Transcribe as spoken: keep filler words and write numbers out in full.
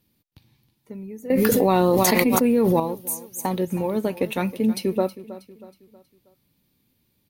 The music, while technically a waltz, sounded more like a drunken tuba.